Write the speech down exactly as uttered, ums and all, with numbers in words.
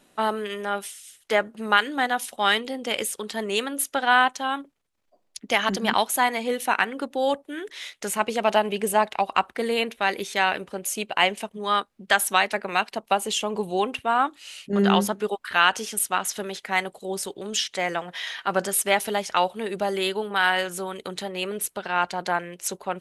Ähm, na, f- der Mann meiner Freundin, der ist Unternehmensberater. Der hatte mir Mhm. auch seine Hilfe angeboten. Das habe ich aber dann, wie gesagt, auch abgelehnt, weil ich ja im Prinzip einfach nur das weitergemacht habe, was ich schon gewohnt war. Und außer Mhm. Bürokratisches war es für mich keine große Umstellung. Aber das wäre vielleicht auch eine Überlegung, mal so einen Unternehmensberater dann zu